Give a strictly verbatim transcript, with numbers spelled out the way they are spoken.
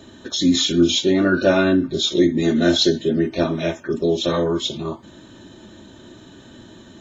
It's Eastern Standard Time. Just leave me a message anytime after those hours and I'll